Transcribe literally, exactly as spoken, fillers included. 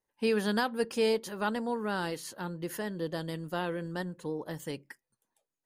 He was an advocate of animal rights and defended an environmental ethic.